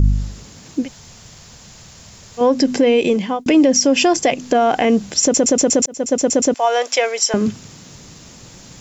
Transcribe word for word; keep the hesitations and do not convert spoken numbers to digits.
role to play in helping the social sector and volunteerism.